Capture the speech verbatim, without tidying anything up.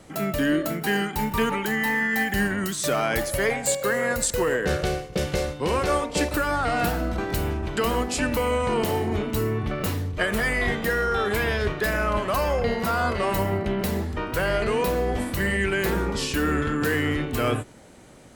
Do-do-do-do-do-do, sides, face, grand, square. Oh, don't you cry, don't you moan, and hang your head down all night long. That old feeling sure ain't nothing.